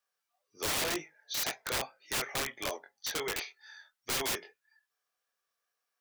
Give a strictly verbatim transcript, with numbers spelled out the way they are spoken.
Ddoe, seco, hirhoedlog, tywyll, fywyd.